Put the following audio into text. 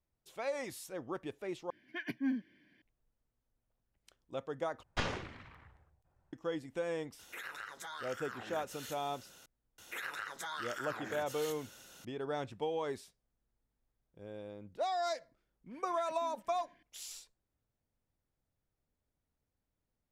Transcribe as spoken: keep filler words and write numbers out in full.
face. They rip your face right. Leopard got crazy things. Gotta take your shot sometimes. Yeah, lucky baboon. Be it around your boys. And all right, move right along, folks.